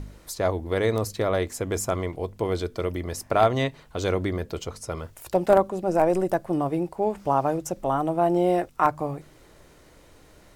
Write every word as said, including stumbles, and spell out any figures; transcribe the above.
vzťahu k verejnosti, ale aj k sebe samým odpoveď, že to robíme správne a že robíme to, čo chceme. V tomto roku sme zaviedli takú novinku, plávajúce plánovanie. Ako